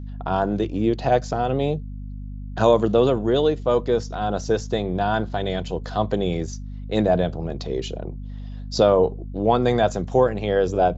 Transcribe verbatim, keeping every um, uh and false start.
on the E U taxonomy. However, those are really focused on assisting non-financial companies in that implementation. So one thing that's important here is that